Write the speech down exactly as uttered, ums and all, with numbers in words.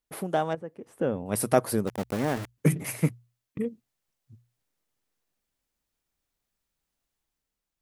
Fundar mais a questão. Mas você tá conseguindo acompanhar?